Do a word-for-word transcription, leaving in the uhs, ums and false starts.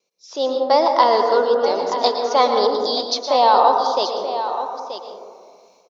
Simple algorithms examine each pair of segments.